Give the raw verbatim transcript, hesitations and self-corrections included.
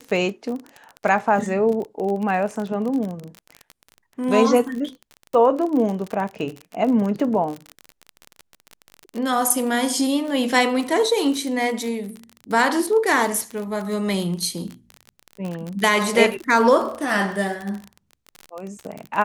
feito para fazer o, o maior São João do mundo. Vem Nossa, gente de todo mundo para aqui. É muito bom. nossa, imagino. E vai muita gente, né? De vários lugares, provavelmente. A Sim. cidade deve ficar lotada. Pois é.